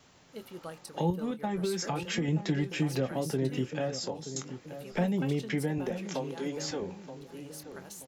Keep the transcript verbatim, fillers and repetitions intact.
If you'd like to Although divers are trained to retrieve the alternative air source, panic may prevent them from doing so.